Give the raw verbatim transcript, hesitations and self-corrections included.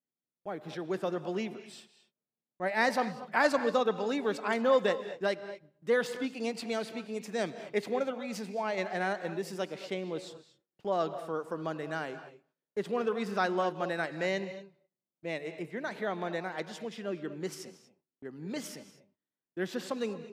Why? Because you're with other believers. Right? As I'm as I'm with other believers, I know that like they're speaking into me, I'm speaking into them. It's one of the reasons why, and and, I, and this is like a shameless plug for, for Monday night. It's one of the reasons I love Monday night. Men, man, if you're not here on Monday night, I just want you to know you're missing. You're missing. There's just something